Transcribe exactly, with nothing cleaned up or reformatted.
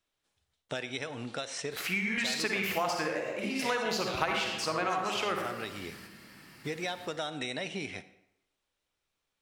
पर यह उनका सिर्फ refused to be flustered. His levels of patience, I mean, I'm not sure if... यदि आपको दान देना ही है